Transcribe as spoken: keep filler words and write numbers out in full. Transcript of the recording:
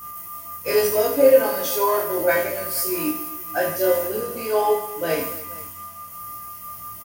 It is located on the shore of the Waiganui Sea, a diluvial lake.